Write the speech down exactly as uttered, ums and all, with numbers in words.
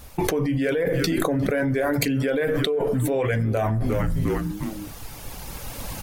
Il gruppo di dialetti comprende anche il dialetto Volendam.